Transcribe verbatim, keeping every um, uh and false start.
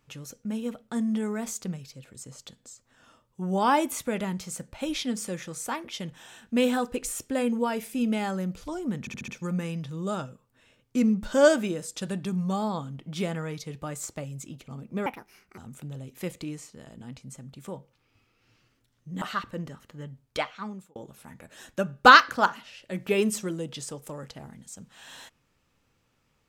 individuals may have underestimated resistance. Widespread anticipation of social sanction may help explain why female employment remained low, impervious to the demand generated by Spain's economic miracle um, from the late fifties, uh, nineteen seventy-four. What happened after the downfall of Franco, the backlash against religious authoritarianism?